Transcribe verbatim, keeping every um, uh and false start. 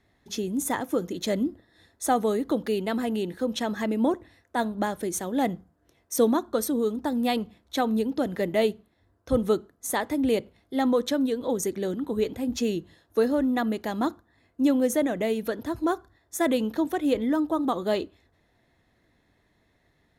chín xã phường thị trấn, so với cùng kỳ năm hai nghìn không trăm hai mươi mốt tăng ba phẩy sáu lần. Số mắc có xu hướng tăng nhanh trong những tuần gần đây. Thôn Vực, xã Thanh Liệt là một trong những ổ dịch lớn của huyện Thanh Trì với hơn năm mươi ca mắc. Nhiều người dân ở đây vẫn thắc mắc gia đình không phát hiện loang quang bọ gậy